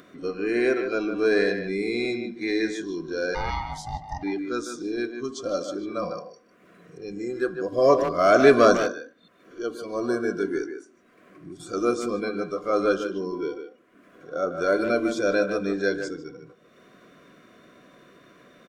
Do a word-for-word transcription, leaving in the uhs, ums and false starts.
बगैर ग़ल्बे नींद के सो जाए, हकीकत से कुछ हासिल न हो। नींद जब बहुत गालिब आ जाए, जब संभाले नहीं तबीयत, सदस्य होने का तकाजा शुरू हो गया, आप जागना भी चाह रहे हैं तो नहीं जाग सकते।